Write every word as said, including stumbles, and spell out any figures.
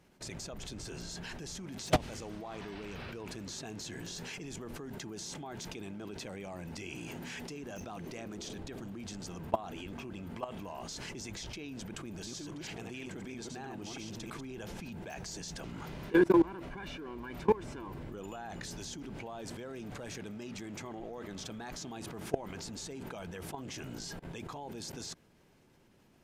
substances. The suit itself has a wide array of built-in sensors. It is referred to as smart skin in military R and D. Data about damage to different regions of the body, including blood loss, is exchanged between the suit and the intravenous nanomachines to create a feedback system. There's a lot of pressure on my torso. Relax. The suit applies varying pressure to major internal organs to maximize performance and safeguard their functions. They call this the